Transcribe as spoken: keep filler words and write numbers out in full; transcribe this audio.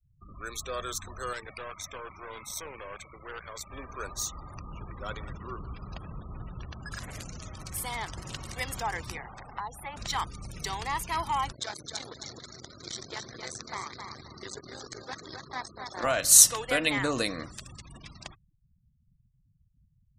Grim's daughter is comparing a Dark Star drone sonar to the warehouse blueprints. She'll be guiding the group. Sam, Grim's daughter here. I say jump. Don't ask how high, just do it. We should get this on. There's a route directly across that. Right, burning building.